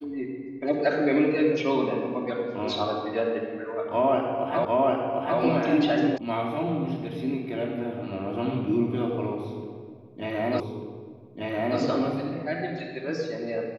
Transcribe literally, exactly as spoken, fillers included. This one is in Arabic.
في الاخر بيعملوا كده كشغل، يعني هم بياخدوا فلوس على اه الفيديوهات اللي بيعملوها. اه وحت... او او وحتى ما ممكن مش كانوا عايزين. معظمهم مش دارسين الكلام ده، هم معظمهم بيقولوا كده وخلاص. يعني انا يعني انا بس مثلا اعتقد ان الحاجات دي ما بتدرس يعني.